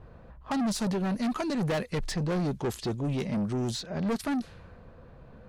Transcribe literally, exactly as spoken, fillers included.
خانم صادقیان، امکان دارید در ابتدای گفتگوی امروز لطفاً